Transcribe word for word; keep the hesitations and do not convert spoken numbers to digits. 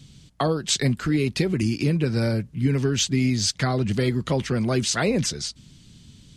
arts and creativity into the universities, College of Agriculture and Life Sciences.